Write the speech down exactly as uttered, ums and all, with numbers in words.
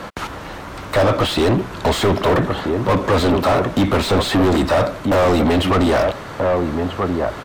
Cada pacient, al seu torn, pot presentar hipersensibilitat a aliments variats.